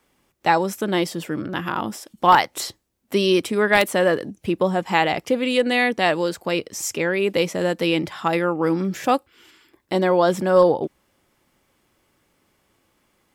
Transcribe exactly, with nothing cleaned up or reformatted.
That was the nicest room in the house. But the tour guide said that people have had activity in there that was quite scary. They said that the entire room shook, and there was no